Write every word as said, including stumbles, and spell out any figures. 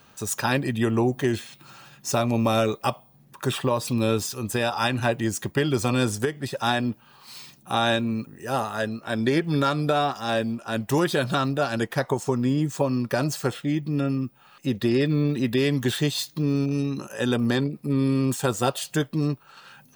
Das ist kein ideologisch, sagen wir mal, abgeschlossenes und sehr einheitliches Gebilde, sondern es ist wirklich ein ein ja ein ein Nebeneinander, ein ein Durcheinander, eine Kakophonie von ganz verschiedenen Ideen, Ideen, Geschichten, Elementen, Versatzstücken,